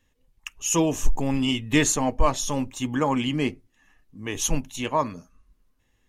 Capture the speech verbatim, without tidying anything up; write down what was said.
Sauf qu'on n'y descend pas son petit blanc limé, mais son petit rhum.